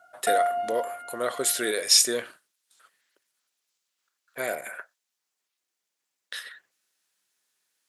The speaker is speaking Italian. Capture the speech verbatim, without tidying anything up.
Boh, come la costruiresti? Eh.